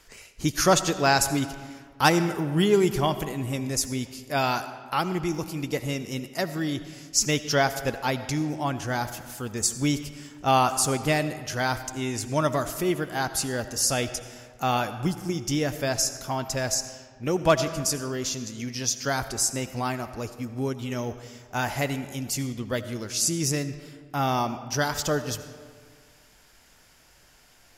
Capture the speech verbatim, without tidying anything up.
He crushed it last week. I am really confident in him this week. Uh, I'm going to be looking to get him in every snake draft that I do on draft for this week. Uh, so again, Draft is one of our favorite apps here at the site. Uh, weekly D F S contests, no budget considerations. You just draft a snake lineup like you would, you know, uh, heading into the regular season. Um, drafts are just